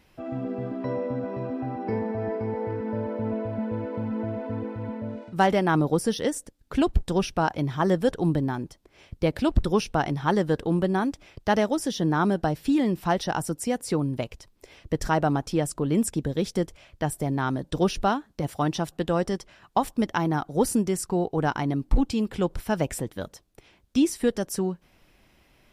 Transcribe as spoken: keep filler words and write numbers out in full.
Weil der Name russisch ist, Klub Druschba in Halle wird umbenannt. Der Klub Druschba in Halle wird umbenannt, da der russische Name bei vielen falsche Assoziationen weckt. Betreiber Matthias Golinski berichtet, dass der Name Druschba, der Freundschaft bedeutet, oft mit einer Russendisco oder einem Putin-Club verwechselt wird. Dies führt dazu,